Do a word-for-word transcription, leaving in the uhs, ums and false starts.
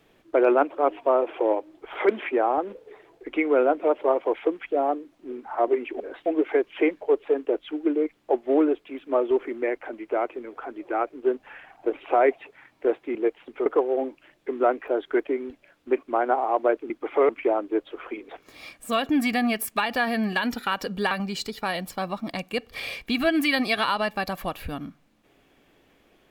bei der Landratswahl vor fünf Jahren, gegenüber der Landratswahl vor fünf Jahren habe ich ungefähr zehn Prozent dazugelegt, obwohl es diesmal so viel mehr Kandidatinnen und Kandidaten sind. Das zeigt, dass die letzten Bevölkerung im Landkreis Göttingen mit meiner Arbeit in den fünf Jahren sehr zufrieden. Sollten Sie denn jetzt weiterhin Landrat bleiben, die Stichwahl in zwei Wochen ergibt, wie würden Sie dann Ihre Arbeit weiter fortführen?